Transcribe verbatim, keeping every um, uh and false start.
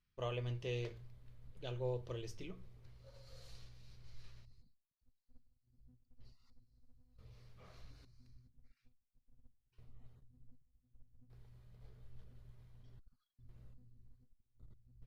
Probablemente algo por el estilo.